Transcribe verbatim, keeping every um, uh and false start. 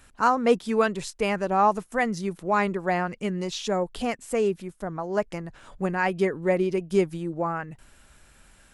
I'll make you understand that all the friends you've whined around in this show can't save you from a licking when I get ready to give you one.